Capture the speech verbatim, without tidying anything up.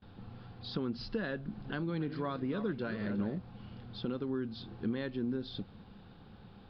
So instead, I'm going to draw the other diagonal. So in other words, imagine this